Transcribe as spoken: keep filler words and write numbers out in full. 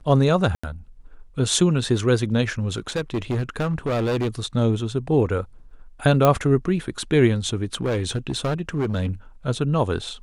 On the other hand, as soon as his resignation was accepted, he had come to Our Lady of the Snows as a boarder, and after a brief experience of its ways had decided to remain as a novice.